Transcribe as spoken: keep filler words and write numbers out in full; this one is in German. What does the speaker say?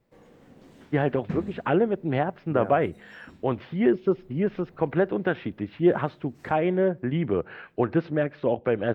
die halt auch wirklich alle mit dem Herzen dabei. Ja. Und hier ist es, hier ist es komplett unterschiedlich. Hier hast du keine Liebe. Und das merkst du auch beim